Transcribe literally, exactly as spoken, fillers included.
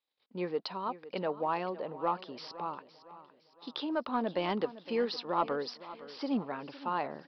Near the top, in a wild and rocky spot, he came upon a band of fierce robbers sitting round a fire.